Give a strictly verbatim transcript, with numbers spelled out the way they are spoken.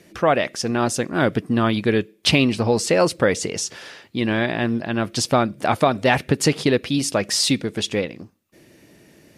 products. And now it's like, no, but now you got to change the whole sales process, you know, and, and I've just found, I found that particular piece like super frustrating.